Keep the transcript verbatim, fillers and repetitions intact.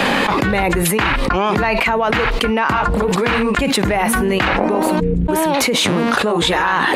magazine. Uh. You like how I look in the aqua green? Get your Vaseline, roll some with some tissue and close your eyes.